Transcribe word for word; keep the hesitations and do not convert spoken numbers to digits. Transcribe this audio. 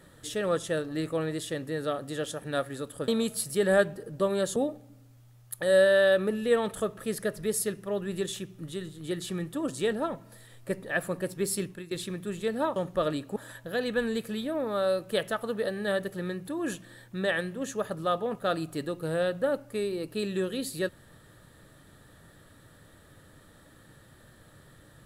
وهادشي اللي كولونيزيشن ديجا شرحناها في لي زوطخ ليميت ديال هاد الدوميناسيون. آه ملي لونتربريز كتبيسي البرودوي ديال شي ديال ديال شي منتوج ديالها كت عفوا كتبيسي البري ديال شي منتوج ديالها اون بارليكو غالبا لي كليون آه كيعتقدوا بان هذاك المنتوج ما عندوش واحد لا بون كاليتي، دوك هذا كاين لو ريسك ديال